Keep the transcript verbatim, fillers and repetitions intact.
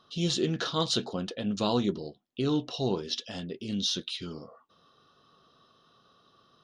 He is inconsequent and voluble, ill-poised and insecure.